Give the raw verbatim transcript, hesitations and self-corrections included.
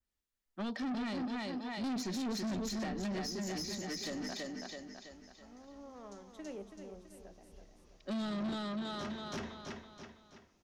然后看看看历史书是很自然，那个是是是真的真的真的真的。哦，这个也这个有意思的感觉。嗯嗯嗯嗯。